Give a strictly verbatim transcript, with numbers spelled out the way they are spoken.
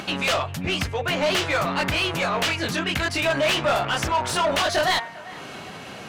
Peaceful behavior, I gave you a reason to be good to your neighbor. I smoke so much of that